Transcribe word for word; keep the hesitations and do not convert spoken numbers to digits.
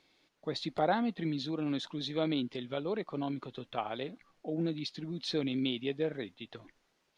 Questi parametri misurano esclusivamente il valore economico totale o una distribuzione media del reddito.